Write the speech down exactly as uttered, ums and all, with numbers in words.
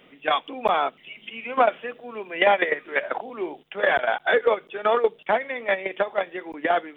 ဒီကြောင့်သူ့မှာပြည်တွင်းမှာစစ်ကူလို့မရတဲ့အတွက်အခုလို့ထွက်ရတာအဲ့တော့ကျွန်တော်တို့ထိုင်းနိုင်ငံရဲ့ထောက်ခံချက်ကိုရပြီ